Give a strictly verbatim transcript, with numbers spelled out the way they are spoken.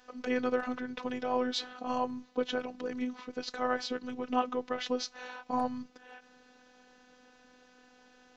pay another one hundred twenty dollars, um, which I don't blame you for this car. I certainly would not go brushless. Um,